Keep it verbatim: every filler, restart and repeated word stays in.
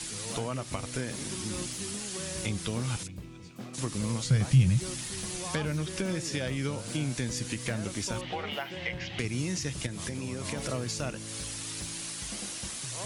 toda la parte en todos los aspectos, porque uno no se detiene, pero en ustedes se ha ido intensificando, quizás por las experiencias que han tenido que atravesar